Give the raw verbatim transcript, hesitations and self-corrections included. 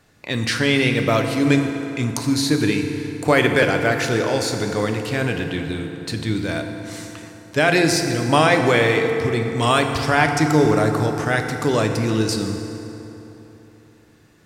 and training about human inclusivity quite a bit. I've actually also been going to Canada to do, to do that. That is, you know, my way of putting my practical, what I call practical idealism,